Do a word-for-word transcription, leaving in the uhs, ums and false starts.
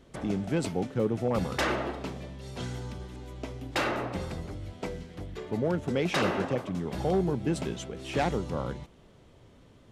The invisible coat of armor. For more information on protecting your home or business with ShatterGuard,